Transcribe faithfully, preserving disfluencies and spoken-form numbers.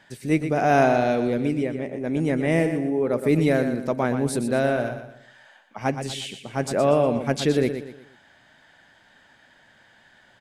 فليك بقى ويميل يامال لامين يامال ورافينيا اللي طبعا الموسم ده محدش محدش اه محدش يدرك